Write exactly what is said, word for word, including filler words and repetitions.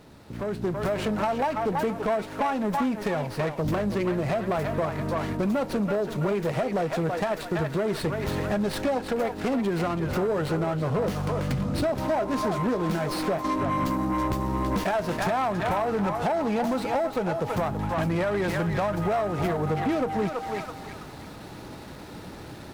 First impression, I like the big car's finer details, like the lensing and the headlight buckets, the nuts and bolts way the headlights are attached to the bracing, and the scale-correct hinges on the doors and on the hood. So far, this is really nice stuff. As a town car, the Napoleon was open at the front, and the area has been done well here with a beautifully